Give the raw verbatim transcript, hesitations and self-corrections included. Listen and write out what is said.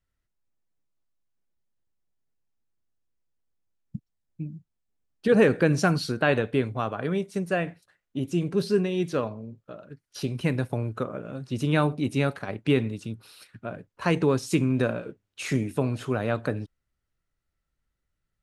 嗯。就它有跟上时代的变化吧，因为现在已经不是那一种呃晴天的风格了，已经要已经要改变，已经呃太多新的曲风出来要跟